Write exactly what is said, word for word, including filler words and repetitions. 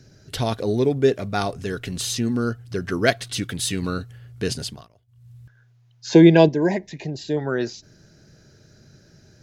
talk a little bit about their consumer, their direct-to-consumer business model. So, you know, direct-to-consumer is